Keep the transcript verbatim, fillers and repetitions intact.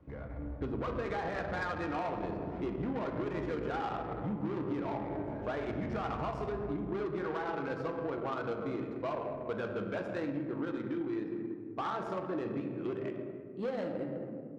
Because the one thing I have found in all of this, if you are good at your job, you will get off, right? If you try to hustle it, you will get around and at some point wind up being exposed. But the, the best thing you can really do is find something and be good at it. Yeah.